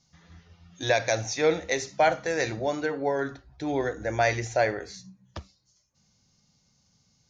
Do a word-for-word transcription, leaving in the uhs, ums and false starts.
La canción es parte del Wonderworld Tour de Miley Cyrus.